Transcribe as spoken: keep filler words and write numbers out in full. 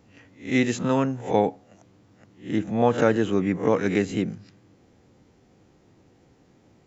it is known for if more charges will be brought against him